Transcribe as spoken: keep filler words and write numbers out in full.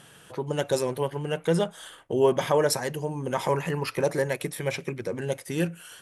مطلوب منك كذا وانت مطلوب منك كذا، وبحاول اساعدهم، بنحاول نحل المشكلات، لان اكيد في مشاكل بتقابلنا كتير.